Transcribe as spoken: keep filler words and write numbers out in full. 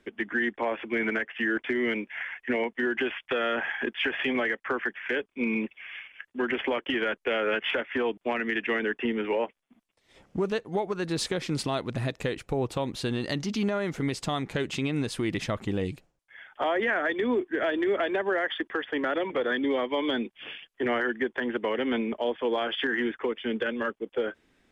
degree possibly in the next year or two. And, you know, we were just, uh, it just seemed like a perfect fit. And we're just lucky that, uh, that Sheffield wanted me to join their team as well. Were the, what were the discussions like with the head coach, Paul Thompson? And, and did you know him from his time coaching in the Swedish Hockey League? Uh, yeah, I knew, I knew, I never actually personally met him, but I knew of him, and, you know, I heard good things about him. And also last year he was coaching in Denmark with the